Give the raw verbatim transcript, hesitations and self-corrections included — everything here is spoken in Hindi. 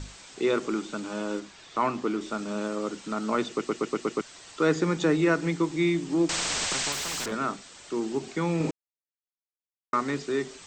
एयर पोल्यूशन है, साउंड पोल्यूशन है और इतना नॉइस, तो ऐसे में चाहिए आदमी को कि वो प्रिकॉशन करे ना, तो वो क्यों आने से